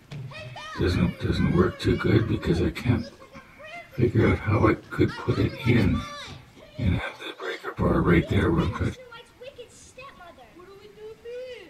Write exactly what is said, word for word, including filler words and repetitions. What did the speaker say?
Doesn't doesn't work too good because I can't figure out how I could put it in and have the breaker bar right there real good.